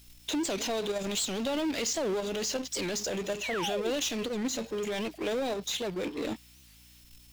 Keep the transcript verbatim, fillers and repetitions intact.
თუმცა თავად აღნიშნავდა, რომ ესა უაღრესად წინასწარი დათარიღება და შემდგომი საფუძვლიანი კვლევა აუცილებელია.